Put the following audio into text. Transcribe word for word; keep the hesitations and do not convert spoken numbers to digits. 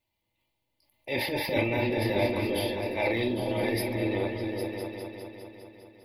F. Fernández de la Cruz, carril noreste de Batlle.